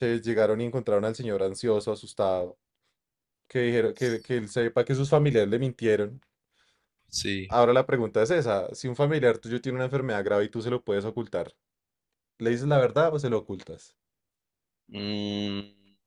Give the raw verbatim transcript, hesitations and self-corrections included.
Entonces llegaron y encontraron al señor ansioso, asustado, que dijeron que, que él sepa que sus familiares le mintieron. Sí. Ahora la pregunta es esa, si un familiar tuyo tiene una enfermedad grave y tú se lo puedes ocultar, ¿le dices la verdad o se lo ocultas? Mm,